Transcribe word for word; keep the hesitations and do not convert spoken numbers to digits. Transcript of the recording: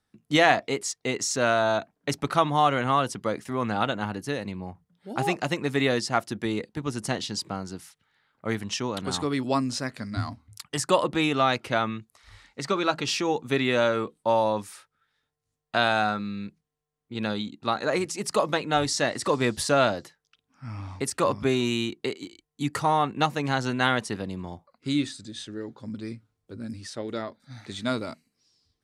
yeah, it's it's uh, it's become harder and harder to break through on there. I don't know how to do it anymore. What? I think I think the videos have to be people's attention spans have are even shorter now. It's got to be one second now. It's got to be like um, it's got to be like a short video of, um, you know, like it's it's got to make no sense. It's got to be absurd. Oh, it's got God. to be. It, you can't. Nothing has a narrative anymore. He used to do surreal comedy, but then he sold out. Did you know that?